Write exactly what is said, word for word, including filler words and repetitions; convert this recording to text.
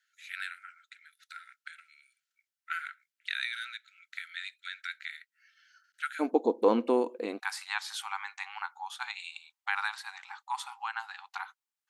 géneros a los que me gustaban, pero ah, ya de grande como que me di cuenta que creo que es un poco tonto encasillarse solamente en una cosa y perderse de las cosas buenas de otras